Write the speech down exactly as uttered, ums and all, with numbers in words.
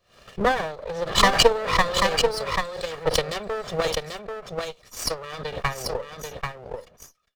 Merle is a popular holiday with a number of lakes surrounded by woods.